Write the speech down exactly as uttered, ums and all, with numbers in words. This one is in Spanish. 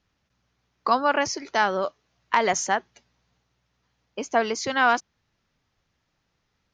Como resultado, Al-Ásad estableció una base militar en Damasco.